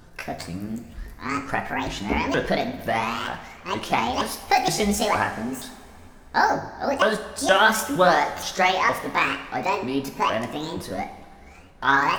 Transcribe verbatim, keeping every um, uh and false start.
Cutting and preparation. I'm going to put it there. Okay, let's put this in and see what happens. Oh, oh, it does just work straight off the bat. I don't need to put anything into it. Ah,